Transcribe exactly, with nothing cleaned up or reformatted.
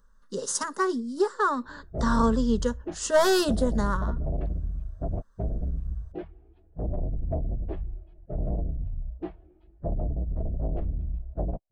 也像他一样倒立着睡着呢。